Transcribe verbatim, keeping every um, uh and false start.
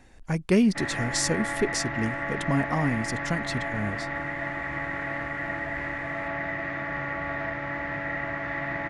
I gazed at her so fixedly that my eyes attracted hers.